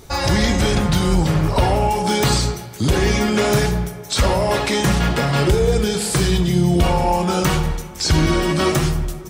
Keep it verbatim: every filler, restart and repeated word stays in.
We've been doing all this late night talking about anything you wanna till the